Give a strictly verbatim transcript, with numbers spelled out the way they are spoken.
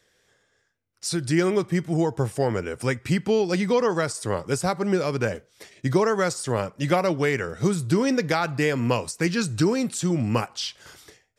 So dealing with people who are performative, like people, like you go to a restaurant. This happened to me the other day. You go to a restaurant, you got a waiter who's doing the goddamn most. They just doing too much.